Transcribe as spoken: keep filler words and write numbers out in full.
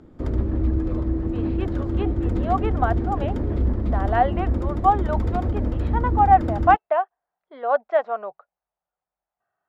বেশি ঝুঁকির বিনিয়োগের মাধ্যমে দালালদের দুর্বল লোকজনকে নিশানা করার ব্যাপারটা লজ্জাজনক।